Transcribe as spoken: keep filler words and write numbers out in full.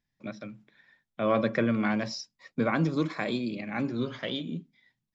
مثلا، أو أقعد أتكلم مع ناس، بيبقى عندي فضول حقيقي، يعني عندي فضول حقيقي